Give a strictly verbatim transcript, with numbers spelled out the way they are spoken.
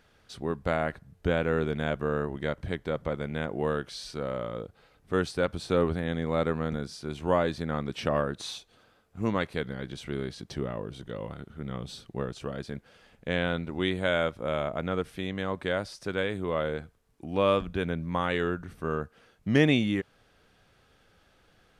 So we're back better than ever. We got picked up by the networks. Uh, first episode with Annie Letterman is, is rising on the charts. Who am I kidding? I just released it two hours ago. Who knows where it's rising. And we have uh, another female guest today who I loved and admired for many years.